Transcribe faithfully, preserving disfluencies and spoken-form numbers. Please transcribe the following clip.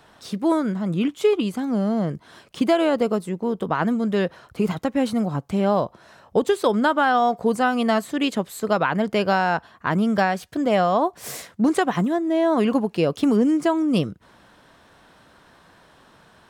기본 한 일주일 이상은 기다려야 돼가지고 또 많은 분들 되게 답답해 하시는 것 같아요. 어쩔 수 없나 봐요. 고장이나 수리 접수가 많을 때가 아닌가 싶은데요. 문자 많이 왔네요. 읽어볼게요. 김은정님.